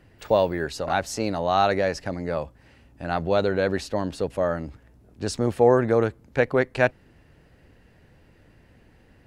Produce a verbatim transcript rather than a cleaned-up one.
twelve years, so I've seen a lot of guys come and go, and I've weathered every storm so far, and just move forward, go to Pickwick, catch.